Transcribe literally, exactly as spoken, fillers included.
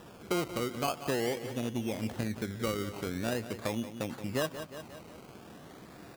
Also, that door is going to be getting tons of loads, so now is the point, thank you, sir.